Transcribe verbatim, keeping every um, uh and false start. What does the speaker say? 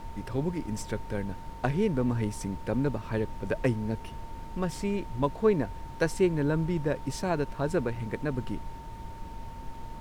ꯊꯧꯕꯒꯤ ꯏꯟꯁꯇ꯭ꯔꯛꯇꯔꯅ ꯑꯍꯦꯟꯕ ꯃꯍꯩꯁꯤꯡ ꯇꯝꯅꯕ ꯍꯥꯏꯔꯛꯄꯗ ꯑꯩ ꯉꯛꯈꯤ꯫ ꯃꯁꯤ ꯃꯈꯣꯏꯅ ꯇꯁꯦꯡꯅ ꯂꯝꯕꯤꯗ ꯏꯁꯥꯗ ꯊꯥꯖꯕ ꯍꯦꯟꯒꯠꯅꯕꯒꯤ